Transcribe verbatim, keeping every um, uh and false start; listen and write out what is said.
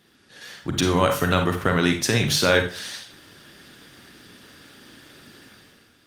would do all right for a number of Premier League teams. So